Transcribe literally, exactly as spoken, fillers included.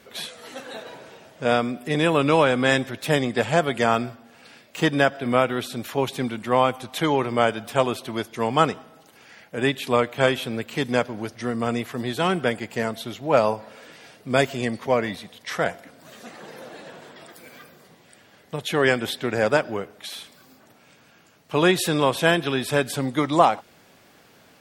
Um, in Illinois, a man pretending to have a gun kidnapped a motorist and forced him to drive to two automated tellers to withdraw money. At each location, the kidnapper withdrew money from his own bank accounts as well, making him quite easy to track. Not sure he understood how that works. Police in Los Angeles had some good luck.